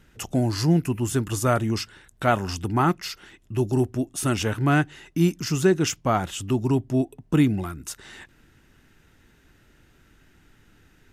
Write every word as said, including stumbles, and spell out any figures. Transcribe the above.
do conjunto dos empresários Carlos de Matos, do Grupo Saint-Germain, e José Gaspar, do Grupo Primland.